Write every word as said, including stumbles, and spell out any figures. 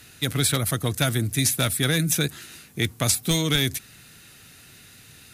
presso la Facoltà Adventista a Firenze e pastore